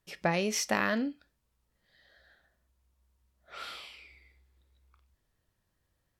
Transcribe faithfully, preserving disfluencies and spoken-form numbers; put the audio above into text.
bij je staan.